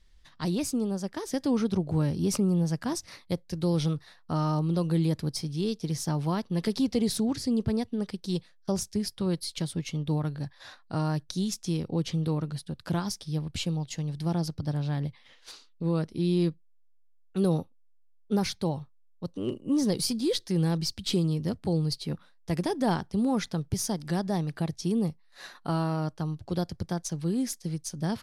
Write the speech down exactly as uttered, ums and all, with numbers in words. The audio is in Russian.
А если не на заказ, это уже другое. Если не на заказ, это ты должен э, много лет вот сидеть, рисовать. На какие-то ресурсы, непонятно на какие. Холсты стоят сейчас очень дорого. Э, кисти очень дорого стоят. Краски, я вообще молчу, они в два раза подорожали. Вот, и, ну, на что? Вот, не знаю, сидишь ты на обеспечении, да, полностью, тогда да, ты можешь там писать годами картины, э, там куда-то пытаться выставиться, да, в